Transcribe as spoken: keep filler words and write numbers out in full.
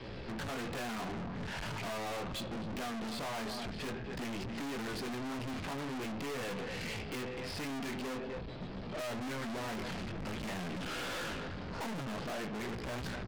cut it down, uh, down to size to fit the theaters, and then when he finally did, it seemed to get uh, new life again. I don't know if I agree with that.